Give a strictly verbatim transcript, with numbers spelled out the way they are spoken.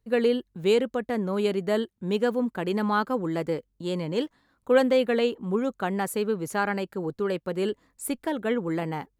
குழந்தைகளில் வேறுபட்ட நோயறிதல் மிகவும் கடினமாக உள்ளது, ஏனெனில் குழந்தைகளை முழு கண் அசைவு விசாரணைக்கு ஒத்துழைப்பதில் சிக்கல்கள் உள்ளன.